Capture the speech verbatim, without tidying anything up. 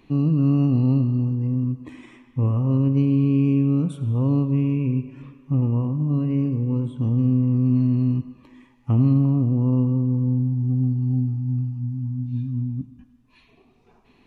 وآله وصحبه وبارك وسلم. أما